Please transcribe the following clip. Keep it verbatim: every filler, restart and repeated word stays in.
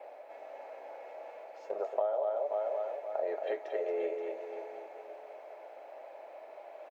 In the file, I have picked a